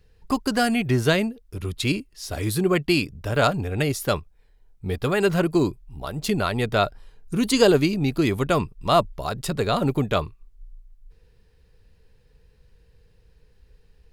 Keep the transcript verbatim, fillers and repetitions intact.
ఒక్కొక్క దాని డిజైన్, రుచి, సైజుని బట్టి ధర నిర్ణయిస్తాం. మితమైన ధరకు మంచి నాణ్యత, రుచిగలవి మీకు ఇవ్వటం మా బాధ్యతగా అనుకుంటాం.